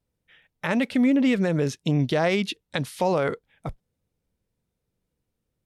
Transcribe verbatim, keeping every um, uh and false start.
and a community of members engage and follow